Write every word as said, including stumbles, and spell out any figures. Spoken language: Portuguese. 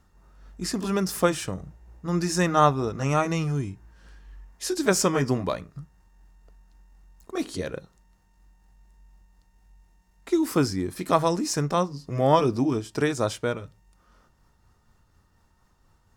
E simplesmente fecham. Não dizem nada, nem ai nem ui. E se eu estivesse a meio de um banho? Como é que era? O que eu fazia? Ficava ali sentado uma hora, duas, três à espera.